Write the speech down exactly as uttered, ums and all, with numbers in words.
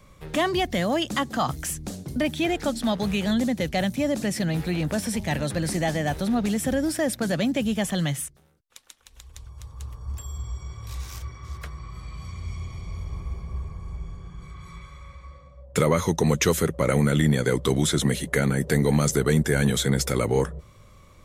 Cámbiate hoy a Cox. Requiere Cox Mobile Gig Unlimited. Garantía de precio no incluye impuestos y cargos. Velocidad de datos móviles se reduce después de veinte gigas al mes. Trabajo como chofer para una línea de autobuses mexicana y tengo más de veinte años en esta labor.